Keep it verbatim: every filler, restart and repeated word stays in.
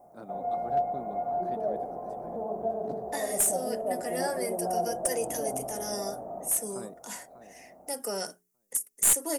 あの脂っこいものばっかり食べてたんですね。あ、そう、なんかラーメンとかばっかり食べてたら、そう、はい、あ、はい、なんかすごい